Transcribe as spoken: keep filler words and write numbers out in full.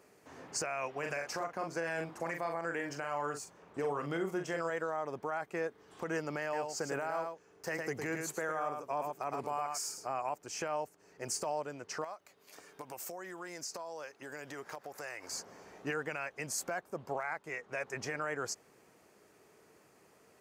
So when that truck comes in, twenty-five hundred engine hours, you'll remove the generator out of the bracket, put it in the mail, send, send it out, out take, take the, the good, good spare out of the, off, out of the box, box uh, off the shelf, install it in the truck. But before you reinstall it, you're gonna do a couple things. You're gonna inspect the bracket that the generator is